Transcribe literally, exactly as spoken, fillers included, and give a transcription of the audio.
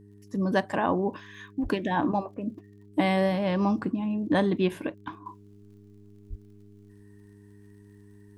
في المذاكرة و وكده ممكن آآ ممكن يعني ده اللي بيفرق.